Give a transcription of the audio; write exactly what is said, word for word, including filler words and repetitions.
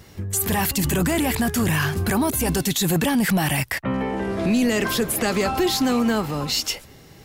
Sprawdź w drogeriach Natura. Promocja dotyczy wybranych marek. Miller przedstawia pyszną nowość.